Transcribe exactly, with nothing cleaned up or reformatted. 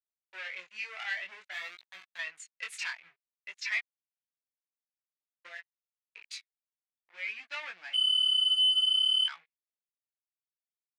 Where if you are a new friend and friends, it's time. It's time for age. Where are you going with?